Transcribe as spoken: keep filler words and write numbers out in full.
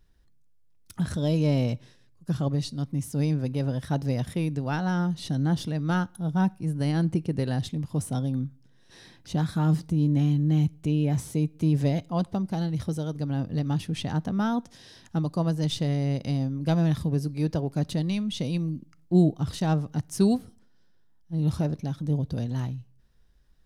אחרי כל כך הרבה שנות נישואים וגבר אחד ויחיד, וואלה, שנה שלמה רק הזדיינתי כדי להשלים חוסרים. שכבתי, נהניתי, עשיתי, ועוד פעם כאן אני חוזרת גם למשהו שאת אמרת, המקום הזה שגם אם אנחנו בזוגיות ארוכת שנים, שאם הוא עכשיו עצוב, אני לא חייבת להחדיר אותו אליי.